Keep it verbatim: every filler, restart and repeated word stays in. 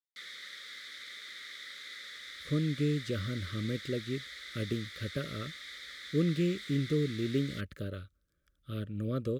ᱠᱷᱚᱱᱜᱮ ᱡᱟᱦᱟᱱ ᱦᱟᱢᱮᱴ ᱞᱟᱹᱜᱤᱫ ᱟᱹᱰᱤᱧ ᱠᱷᱟᱴᱟᱜᱼᱟ ᱩᱱᱜᱮ ᱤᱧ ᱫᱚ ᱞᱤᱞᱤᱧ ᱟᱴᱠᱟᱨᱟ ᱟᱨ ᱱᱚᱶᱟ ᱫᱚ